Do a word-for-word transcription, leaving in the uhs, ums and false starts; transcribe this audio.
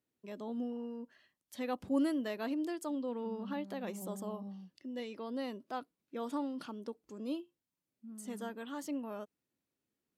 이게 너무 제가 보는 내가 힘들 정도로 음. 할 때가 있어서 근데 이거는 딱 여성 감독분이 음. 제작을 하신 거예요.